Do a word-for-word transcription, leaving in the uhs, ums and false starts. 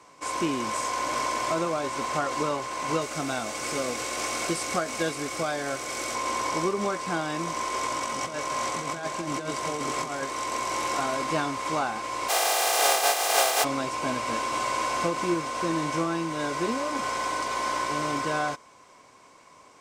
speeds. Otherwise the part will will come out. So this part does require a little more time, but the vacuum does hold the part uh, down flat. So that's a nice benefit. Hope you've been enjoying the video, and uh,